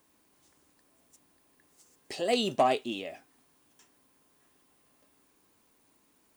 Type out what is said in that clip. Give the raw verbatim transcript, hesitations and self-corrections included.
Play by ear.